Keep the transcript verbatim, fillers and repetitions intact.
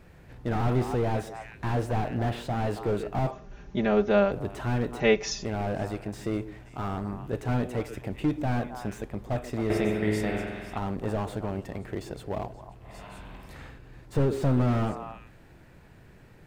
You know, obviously as as that mesh size goes up, you know, the the time it takes, you know, as you can see, um, the time it takes to compute that, since the complexity is increasing, um, is also going to increase as well. So some uh,